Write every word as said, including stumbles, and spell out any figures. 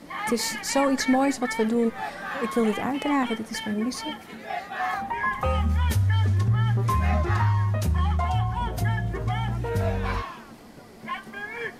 Het is zoiets moois wat we doen. Ik wil dit uitdragen, dit is mijn missie.